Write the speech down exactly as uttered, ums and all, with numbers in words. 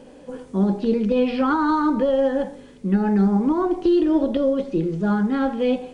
Ont-ils des jambes? Non, non, mon petit lourdeau, s'ils en avaient